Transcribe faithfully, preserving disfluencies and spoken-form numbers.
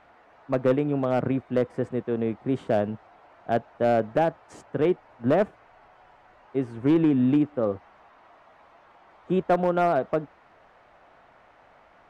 magaling yung mga reflexes nito ni Christian. At uh, that straight left is really lethal. Kita mo na, pag